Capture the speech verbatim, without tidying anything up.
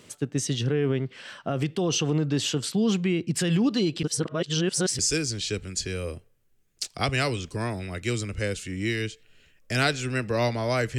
тисяч гривень, від того, що вони десь ще в службі. І це люди, які живуть за citizenship until, I mean, I was grown, like it was in the past few years. And I just remember all my life